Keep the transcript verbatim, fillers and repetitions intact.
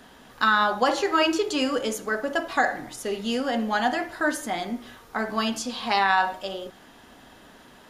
Uh, what you're going to do is work with a partner. So you and one other person are going to have a